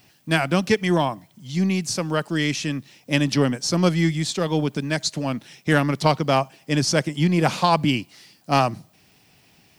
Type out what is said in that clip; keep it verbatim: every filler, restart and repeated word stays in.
Now, don't get me wrong. You need some recreation and enjoyment. Some of you, you struggle with the next one here I'm going to talk about in a second. You need a hobby. Um,